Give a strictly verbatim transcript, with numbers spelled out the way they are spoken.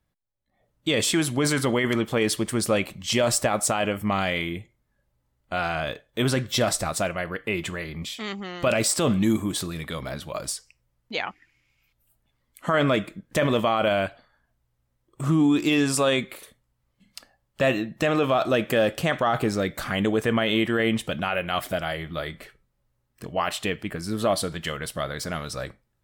Yeah, she was Wizards of Waverly Place, which was like just outside of my... Uh, it was like just outside of my age range. Mm-hmm. But I still knew who Selena Gomez was. Yeah. Her and like Demi Lovato, who is like... That Demi Lovato, like uh, Camp Rock is like kind of within my age range, but not enough that I like watched it because it was also the Jonas Brothers. And I was like,